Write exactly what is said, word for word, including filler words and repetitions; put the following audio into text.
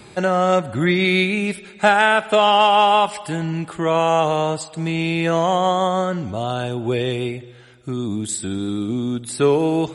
and of grief hath often crossed me on my way, who soothed so